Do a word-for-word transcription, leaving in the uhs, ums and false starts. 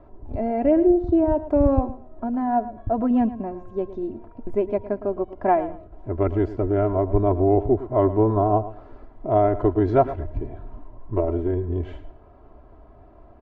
Religia to ona obojętna z, jakiej, z jakiego kraju. Ja bardziej stawiałem albo na Włochów, albo na a, kogoś z Afryki. Bardziej niż